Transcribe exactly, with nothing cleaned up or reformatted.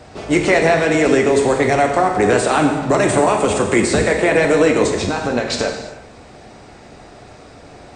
You can't have any illegals working on our property. That's, I'm running for office, for Pete's sake. I can't have illegals. It's not the next step.